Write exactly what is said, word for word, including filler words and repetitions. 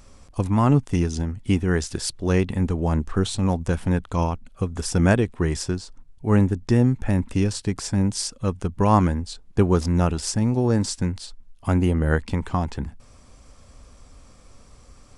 of monotheism either is displayed in the one personal definite God of the Semitic races or in the dim pantheistic sense of the Brahmins, there was not a single instance on the American continent.